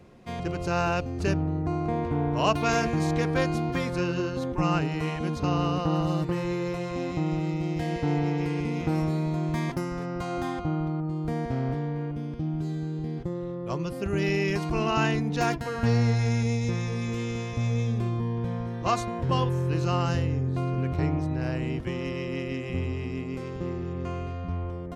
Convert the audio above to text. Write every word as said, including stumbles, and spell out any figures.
Tip-a-tap-tip, hop and skip, it's Peter's Private Army. Number three is Blind Jack Breen, lost both his eyes in the King's Navy.